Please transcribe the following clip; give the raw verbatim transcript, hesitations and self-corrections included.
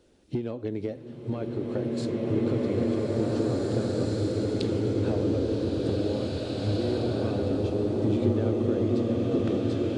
You're not going to get micro cracks when you're cooking it. However, the more real advantage is you can now create